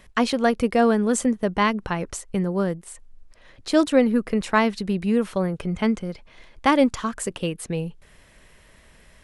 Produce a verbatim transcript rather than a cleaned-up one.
I should like to go and listen to the bagpipes in the woods. Children who contrive to be beautiful and contented, that intoxicates me.